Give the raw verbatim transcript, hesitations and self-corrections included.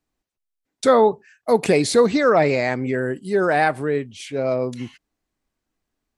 So, okay, so here I am, your your average um,